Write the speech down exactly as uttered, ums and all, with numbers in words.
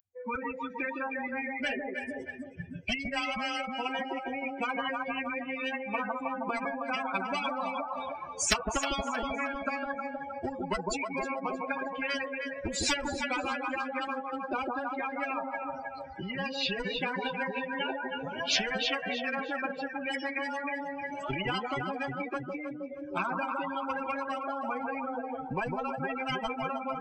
police station में politically कानूनी में एक मासूम बहन का अगवा हुआ। सत्रह महीने तक उस बच्ची को बचकर के उससे मुकाबला किया गया, टार्चर किया गया। ये शेर शेर शेर से बच्चे को लेके गए रियासत नगर की बच्ची आज आते हैं बड़े बड़े महिला महिला